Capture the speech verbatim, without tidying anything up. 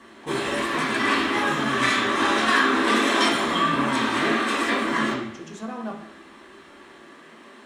Ci sarà una